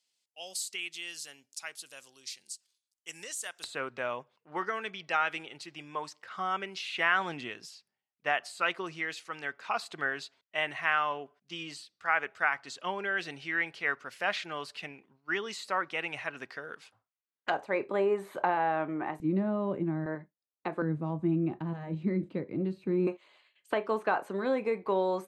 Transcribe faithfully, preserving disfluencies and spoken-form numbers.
all stages and types of evolutions. In this episode, though, we're going to be diving into the most common challenges that Cycle hears from their customers and how these private practice owners and hearing care professionals can really start getting ahead of the curve. That's right, Blaze. Um, as you know, in our ever-evolving uh, hearing care industry, Cycle's got some really good goals